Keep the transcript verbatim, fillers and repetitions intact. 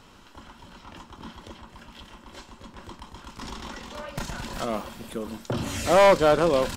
Oh, he killed him. Oh god, hello.